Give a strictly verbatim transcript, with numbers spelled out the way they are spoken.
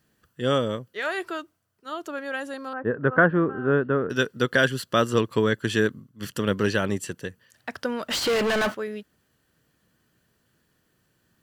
Jo, jo. Jo, jako, no to by mě právě zajímalo. Jak dokážu, do, do, do, dokážu spát s holkou, jakože by v tom nebyly žádný city. A k tomu ještě jedna napojující.